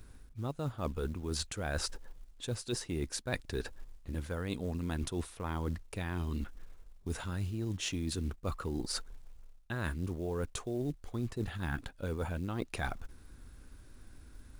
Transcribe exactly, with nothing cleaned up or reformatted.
Mother Hubbard was dressed, just as he expected, in a very ornamental flowered gown, with high-heeled shoes and buckles, and wore a tall pointed hat over her nightcap.